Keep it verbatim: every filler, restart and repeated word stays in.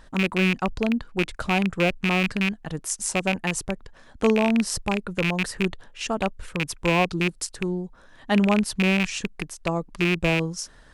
On the green upland, which climbed Red Mountain at its southern aspect, the long spike of the monk's hood shot up from its broad-leaved stool, and once more shook its dark blue bells.